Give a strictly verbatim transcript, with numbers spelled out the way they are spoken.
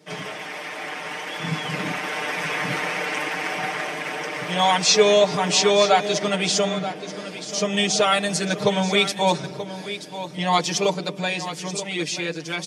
You know, I'm sure, I'm sure that there's going to be some, some new signings in the coming weeks. But you know, I just look at the players in front of me who've shared the dress.